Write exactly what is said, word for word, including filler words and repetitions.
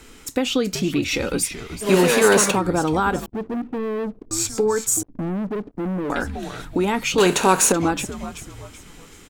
especially T V shows. You will hear us talk about a lot of sports, music, and more. We actually talk so much